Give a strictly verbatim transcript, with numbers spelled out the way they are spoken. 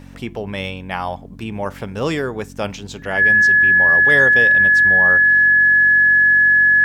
people may now be more familiar with Dungeons and Dragons and be more aware of it, and it's more